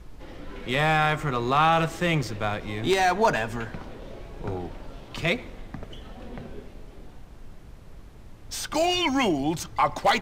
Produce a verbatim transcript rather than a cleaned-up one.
Yeah, I've heard a lot of things about you. Yeah, whatever. Okay. School rules are quite